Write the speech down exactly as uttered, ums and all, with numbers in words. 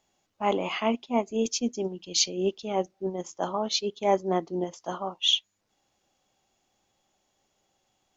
بله، هر کی از یه چیزی میکشه، یکی از دونسته هاش، یکی از ندونسته هاش.